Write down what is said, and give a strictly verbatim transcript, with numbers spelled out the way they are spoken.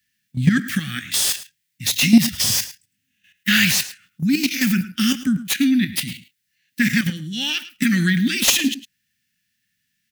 Your prize is Jesus. Guys, we have an opportunity to have a walk and a relationship